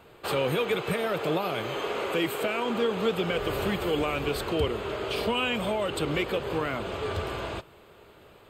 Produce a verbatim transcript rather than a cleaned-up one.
So he'll get a pair at the line. They found their rhythm at the free throw line this quarter, trying hard to make up ground.